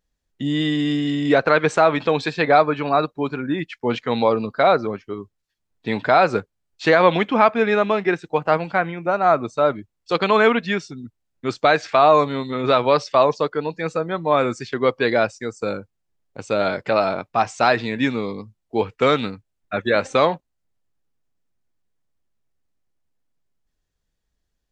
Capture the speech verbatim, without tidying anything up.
E atravessava, então você chegava de um lado pro outro ali, tipo, onde que eu moro no caso, onde que eu tenho casa, chegava muito rápido ali na Mangueira, você cortava um caminho danado, sabe? Só que eu não lembro disso. Meus pais falam, meu- meus avós falam, só que eu não tenho essa memória. Você chegou a pegar assim essa, essa aquela passagem ali no cortando a aviação?